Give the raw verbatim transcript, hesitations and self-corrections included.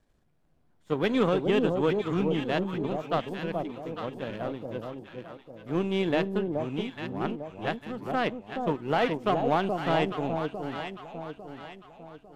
So when you hear this word unilateral, don't start panicking what the hell is this? Unilateral, uni, one, lateral side. So light from one side only.